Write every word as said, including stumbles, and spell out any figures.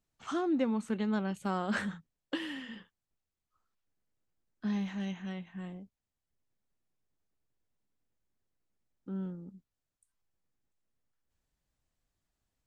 ファンでもそれならさ、はいはいはいはい。うん。